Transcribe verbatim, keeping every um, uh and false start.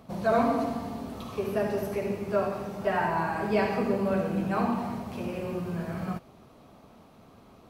che è stato scritto da Jacopo Morini, che è un